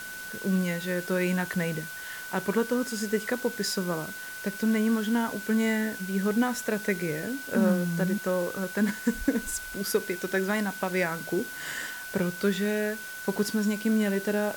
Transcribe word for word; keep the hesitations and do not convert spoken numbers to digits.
u mě, že to jinak nejde. Ale podle toho, co jsi teďka popisovala, tak to není možná úplně výhodná strategie. Mm. Tady to, ten způsob je to takzvaně na paviánku, protože pokud jsme s někým měli teda